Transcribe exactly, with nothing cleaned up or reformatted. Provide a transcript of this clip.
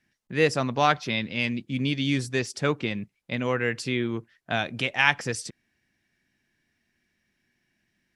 this on the blockchain, and you need to use this token in order to uh, get access to